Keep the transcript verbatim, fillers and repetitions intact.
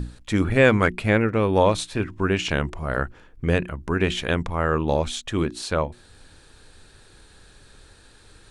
To him, a Canada lost to the British Empire meant a British Empire lost to itself.